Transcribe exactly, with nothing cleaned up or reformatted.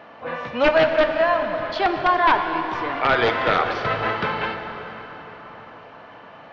Новая программа. Чем порадуете? Олег Капс.